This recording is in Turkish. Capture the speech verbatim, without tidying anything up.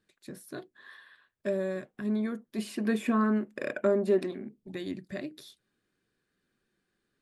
açıkçası. Ee, hani yurt dışı da şu an e, önceliğim değil pek.